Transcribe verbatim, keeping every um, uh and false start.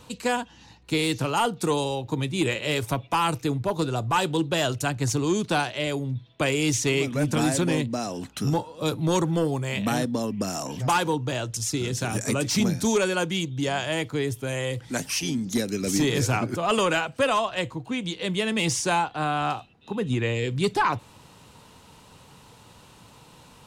che tra l'altro, come dire, è, fa parte un poco della Bible Belt, anche se lo Utah è un paese di tradizione mo, uh, mormone. Bible Belt. Bible Belt, sì, esatto. La cintura della Bibbia, eh, questa è la cinghia della Bibbia. Sì, esatto. Allora, però, ecco, qui viene messa, uh, come dire, vietata